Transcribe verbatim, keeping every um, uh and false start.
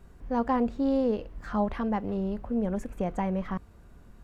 แล้วการที่เขาทำแบบนี้คุณเหมียวรู้สึกเสียใจไหมคะ